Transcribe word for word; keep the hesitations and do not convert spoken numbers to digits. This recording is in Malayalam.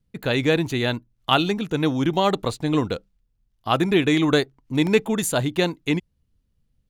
കൈകാര്യം ചെയ്യാൻ അല്ലെങ്കിൽ തന്നെ ഒരുപാട് പ്രശ്നങ്ങളുണ്ട്, അതിൻ്റെ ഇടയിലൂടെ നിന്നെക്കൂടി സഹിക്കാൻ എനി